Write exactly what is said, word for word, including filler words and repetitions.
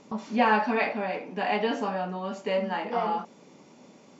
ya correct correct the edges of your nose then like uh